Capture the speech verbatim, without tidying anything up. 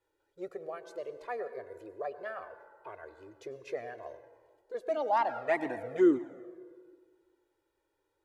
You can watch that entire interview right now on our YouTube channel. There's been a lot of negative news.